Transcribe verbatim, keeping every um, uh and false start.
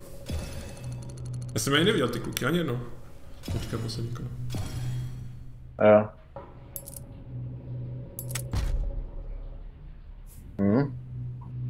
Já jsem ani neviděl ty kluky, ani jednou. Počkej, poslední kolo. Jo. Hmm.